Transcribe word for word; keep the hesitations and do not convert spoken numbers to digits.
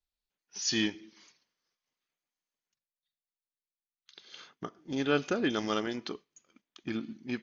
Sì, ma in realtà l'innamoramento, il- il-